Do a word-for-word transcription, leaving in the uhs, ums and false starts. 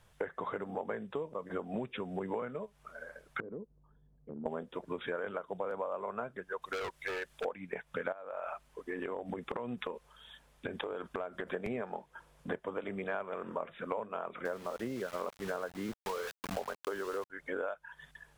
escoger un momento, ha habido muchos muy buenos, eh, pero el momento crucial es la Copa de Badalona, que yo creo que por inesperada, porque llegó muy pronto dentro del plan que teníamos, después de eliminar al Barcelona, al Real Madrid, ganar la final allí, pues un momento yo creo que queda